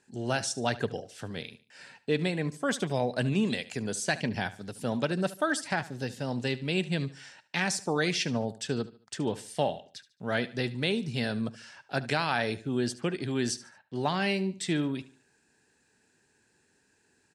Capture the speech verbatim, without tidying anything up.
less likable for me. It made him, first of all, anemic in the second half of the film, but in the first half of the film, they've made him aspirational to the to a fault, right? They've made him a guy who is put who is lying to